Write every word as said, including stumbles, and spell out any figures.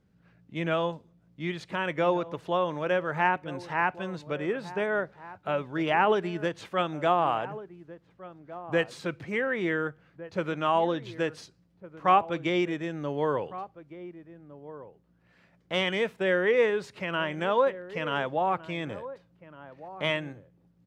you know, you just kind of go with the flow and whatever happens, happens. But is there a reality that's from God that's superior to the knowledge that's propagated in the world? And if there is, can I know it? Can I walk in it? And